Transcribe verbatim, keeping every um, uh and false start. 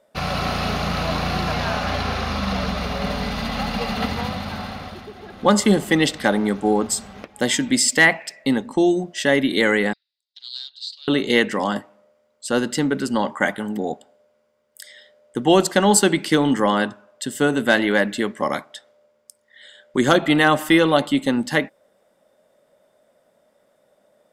Once you have finished cutting your boards, they should be stacked in a cool, shady area and allowed to slowly air dry so the timber does not crack and warp. The boards can also be kiln dried to further value add to your product. We hope you now feel like you can take